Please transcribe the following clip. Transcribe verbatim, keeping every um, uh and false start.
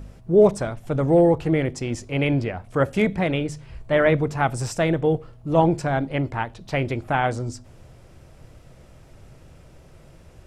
Water for the rural communities in India. For a few pennies, they are able to have a sustainable, long-term impact, changing thousands